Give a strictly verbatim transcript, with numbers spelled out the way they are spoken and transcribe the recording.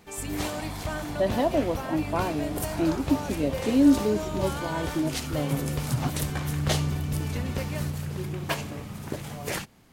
The heather was on fire, and you can see a thin blue smoke rising up slowly.